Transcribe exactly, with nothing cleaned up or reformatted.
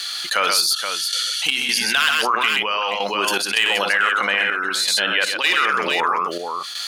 because he's, he's not working well with his naval and air commanders, and yet later in the war,